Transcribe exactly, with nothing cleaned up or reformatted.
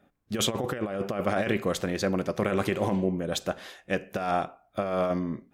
jos on kokeillaan jotain vähän erikoista, niin semmoinen, että todellakin on mun mielestä, että ähm,